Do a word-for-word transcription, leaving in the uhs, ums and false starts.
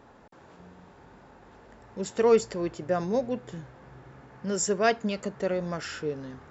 устройства у тебя могут называть некоторые машины